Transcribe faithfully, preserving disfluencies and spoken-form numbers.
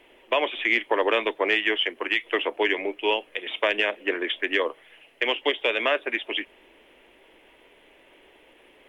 Vamos a seguir colaborando con ellos en proyectos de apoyo mutuo en España y en el exterior. Hemos puesto además a disposición